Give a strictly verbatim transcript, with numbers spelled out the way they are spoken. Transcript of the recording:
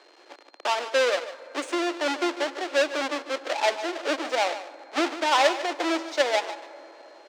पांडेय, इसी कुंती पुत्र हे कुंती पुत्र अर्जुन, उठ जाओ, युद्ध आए तो तुम निश्चय है।